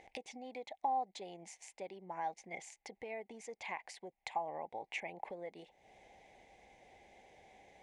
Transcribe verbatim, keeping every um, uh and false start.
It needed all Jane's steady mildness to bear these attacks with tolerable tranquility.